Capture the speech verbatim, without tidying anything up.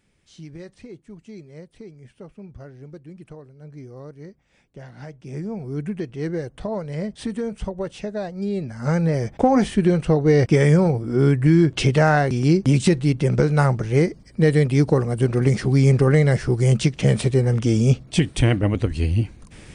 집에 새 쭉지네 새니 소송 바르는 dun기 토는 거요래 자 개용 의도도 제베 토네 수준 속보 체가니 나네 공 수준 속에 개용 의도 제다이 익제디 템블 남브레 내든 디고는 좀 롤링 슈긴 롤링나 슈긴 직텐 세대는 게 직텐 배모도 게